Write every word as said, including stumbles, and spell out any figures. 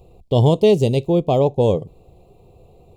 তহঁতে যেনেকৈ পাৰ কৰ।